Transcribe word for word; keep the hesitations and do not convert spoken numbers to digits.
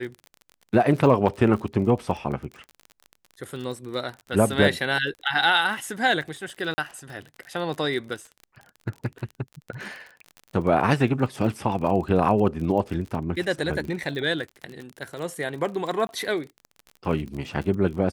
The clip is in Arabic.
لا انت لخبطتني، انا كنت مجاوب صح على فكره. شوف النصب بقى. لا بس بجد. ماشي، انا ه- ه- هحسبها لك، مش مشكله، انا هحسبها لك عشان انا طيب بس. طب عايز اجيب لك سؤال صعب قوي كده، عوض النقط اللي انت عمال كده تلاتة تكسبها دي. اتنين، خلي بالك يعني انت خلاص يعني برضو ما قربتش قوي. طيب مش هجيب لك بقى